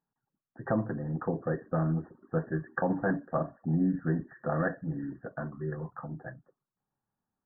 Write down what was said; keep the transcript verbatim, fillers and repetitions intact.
The company incorporates brands such as Content Plus, NewsReach, Direct News, and Real Content.